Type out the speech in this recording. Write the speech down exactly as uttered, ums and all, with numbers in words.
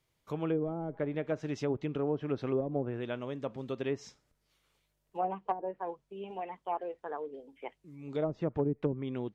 ¿Cómo le va? Karina Cáceres y Agustín Rebocio, los saludamos desde la noventa punto tres. Buenas tardes, Agustín, buenas tardes a la audiencia. Gracias por estos minutos.